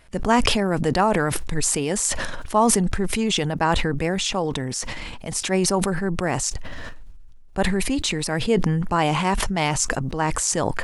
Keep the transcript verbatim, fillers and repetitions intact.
The black hair of the daughter of Perseus falls in profusion about her bare shoulders and strays over her breast, but her features are hidden by a half mask of black silk.